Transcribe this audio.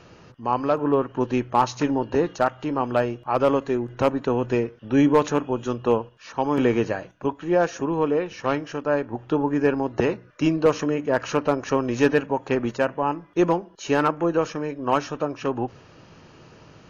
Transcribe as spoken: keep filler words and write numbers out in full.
মামলাগুলোর প্রতি পাঁচটির মধ্যে চারটি মামলায় আদালতে উত্থাপিত হতে দুই বছর পর্যন্ত সময় লেগে যায়। প্রক্রিয়া শুরু হলে সহিংসতায় ভুক্তভোগীদের মধ্যে তিন দশমিক এক শতাংশ নিজেদের পক্ষে বিচার পান এবং ছিয়ানব্বই দশমিক নয় শতাংশ ভুক্ত